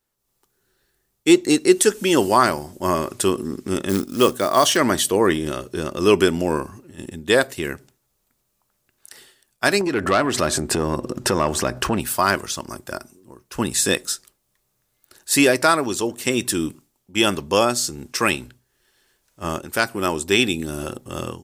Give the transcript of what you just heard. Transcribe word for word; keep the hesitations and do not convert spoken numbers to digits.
It, it, it took me a while uh, to, and look, I'll share my story uh, a little bit more in depth here. I didn't get a driver's license until, until I was like twenty-five or something like that, or twenty-six. See, I thought it was okay to be on the bus and train. Uh, in fact, when I was dating uh, uh,